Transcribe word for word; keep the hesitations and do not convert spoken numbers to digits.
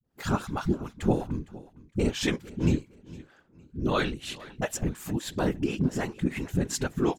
Krach machen und toben. Er schimpft nie. Neulich, als ein Fußball gegen sein Küchenfenster flog,